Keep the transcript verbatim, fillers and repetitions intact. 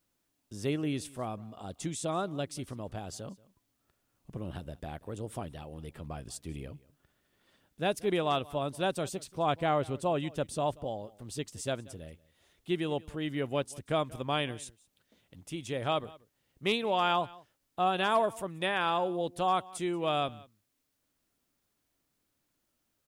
Zaylee is from uh, Tucson. Lexi from El Paso. Hope I don't have that backwards. We'll find out when they come by the studio. That's going to be a lot of fun. So that's our six o'clock hour. So it's all U T E P softball from six to seven today. Give you a little preview of what's to come for the Miners and T J Hubbard. Meanwhile, uh, an hour from now, we'll talk to... Um,